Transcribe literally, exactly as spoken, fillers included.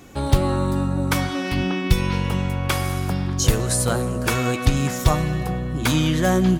就算各一方依然